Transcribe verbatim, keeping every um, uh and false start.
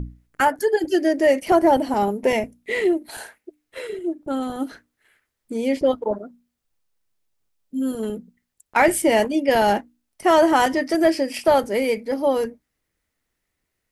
啊，对对对对对，跳跳糖，对，嗯，你一说我，嗯，而且那个跳跳糖就真的是吃到嘴里之后，